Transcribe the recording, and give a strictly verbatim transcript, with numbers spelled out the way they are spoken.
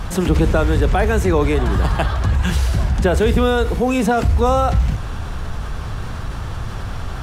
했으면 좋겠다면 이제 빨간색 어게인입니다. 자, 저희 팀은 홍이삭과